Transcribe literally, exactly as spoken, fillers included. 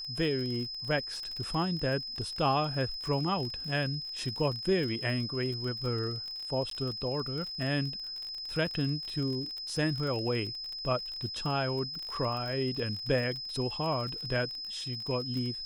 very vexed to find that the star had flown out, and she got very angry with her foster daughter and threatened to send her away. But the child cried and begged so hard that she got leave